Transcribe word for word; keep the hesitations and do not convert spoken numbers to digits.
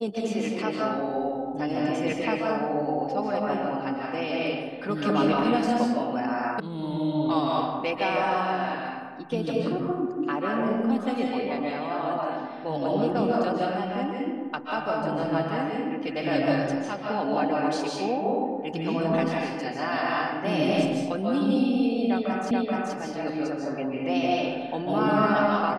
택시를 타고 자기는 택시를 타고 서울에 병원 갔는데 그렇게 마음이 편할 수가 없는 거야. 어, 내가 이게 조금 다른 컨셉이 뭐냐면 뭐 언니가 운전을 하든 아빠가 운전을 하든 이렇게 내가 옆에 타고 엄마를 모시고 이렇게 병원에 갈 수도 있잖아. 근데 언니랑 같이 같이 간 적이 없어서 모르겠는데 엄마랑 아빠